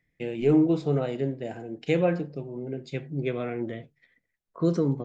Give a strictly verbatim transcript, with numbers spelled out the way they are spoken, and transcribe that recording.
연구소나 이런 데 하는 개발직도 보면은 제품 개발하는데 그것도 뭐